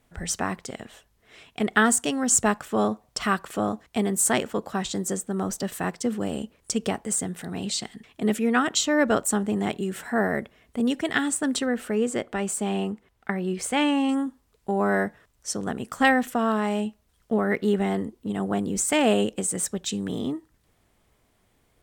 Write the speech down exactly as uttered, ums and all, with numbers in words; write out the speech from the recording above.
perspective. And asking respectful, tactful, and insightful questions is the most effective way to get this information. And if you're not sure about something that you've heard, then you can ask them to rephrase it by saying, "Are you saying?" Or, "So let me clarify." Or even, you know, when you say, "Is this what you mean?"